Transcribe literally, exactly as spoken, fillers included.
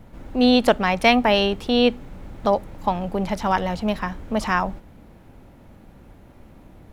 มีจดหมายแจ้งไปที่โต๊ะของคุณชัชวัฒน์แล้วใช่ไหมคะเมื่อเช้า